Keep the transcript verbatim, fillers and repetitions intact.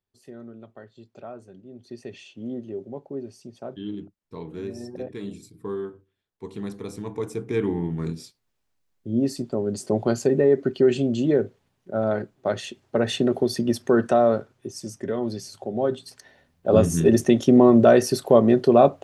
oceano ali na parte de trás ali, não sei se é Chile, alguma coisa assim, sabe? Chile, talvez, É, depende. Se for um pouquinho mais para cima, pode ser Peru, mas. isso, então, eles estão com essa ideia, porque hoje em dia, para a China conseguir exportar esses grãos, esses commodities, elas, Uhum. eles têm que mandar esse escoamento lá